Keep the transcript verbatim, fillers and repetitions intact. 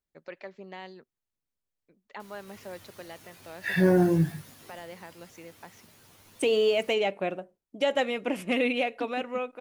porque al final amo demasiado el chocolate, entonces para dejarlo así de fácil. Sí, estoy de acuerdo. Yo también preferiría comer brócoli.